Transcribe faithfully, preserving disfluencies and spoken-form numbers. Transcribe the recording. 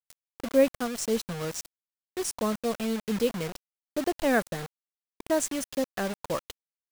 The great conversationalist is scornful and indignant with the pair of them, because he is kept out of court.